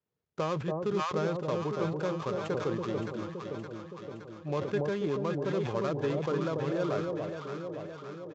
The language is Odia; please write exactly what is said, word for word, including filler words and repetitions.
ତା ଭିତରୁ ପ୍ରାୟ ସବୁ ଟଙ୍କା ଖର୍ଚ୍ଚ କରିଦେଇଛି। ମତେ କାହିଁ ଏ ମାସରେ ଭଡ଼ା ଦେଇପାରିଲା ଭଳିଆ ଲାଗୁନି।